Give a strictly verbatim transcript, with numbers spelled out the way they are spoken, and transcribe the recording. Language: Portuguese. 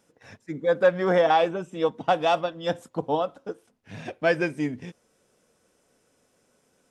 cinquenta mil reais, assim, eu pagava minhas contas, mas assim